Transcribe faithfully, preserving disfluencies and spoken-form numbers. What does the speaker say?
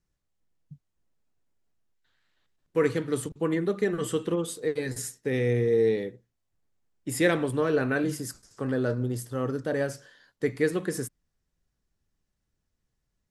Por ejemplo, suponiendo que nosotros, este, hiciéramos, ¿no? El análisis con el administrador de tareas de qué es lo que se